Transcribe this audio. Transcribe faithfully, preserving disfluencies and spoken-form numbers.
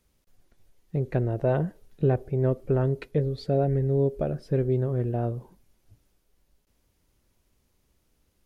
En Canadá, la pinot blanc es usada a menudo para hacer vino helado.